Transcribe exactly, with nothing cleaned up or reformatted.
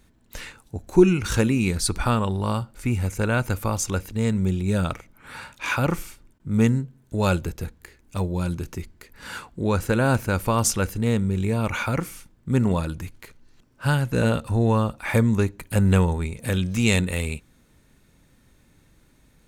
وكل خلية سبحان الله فيها ثلاثة فاصلة اثنين مليار حرف من والدتك أو والدتك، وثلاثة فاصلة اثنين مليار حرف من والدك. هذا هو حمضك النووي ال دي إن إيه.